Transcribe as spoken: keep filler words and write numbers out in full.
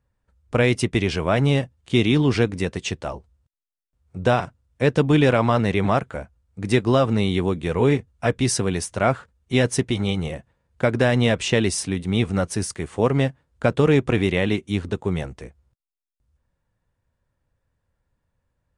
Про эти переживания Кирилл уже где-то читал. Да, это были романы Ремарка, где главные его герои описывали страх и оцепенение, когда они общались с людьми в нацистской форме, которые проверяли их документы.